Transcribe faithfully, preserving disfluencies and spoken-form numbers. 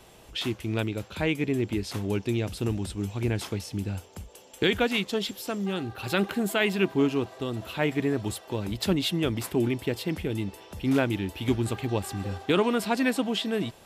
역시 빅라미가 카이 그린에 비해서 월등히 앞서는 모습을 확인할 수가 있습니다. 여기까지 이천십삼 년 가장 큰 사이즈를 보여주었던 카이 그린의 모습과 이천이십 년 미스터 올림피아 챔피언인 빅라미를 비교 분석해보았습니다. 여러분은 사진에서 보시는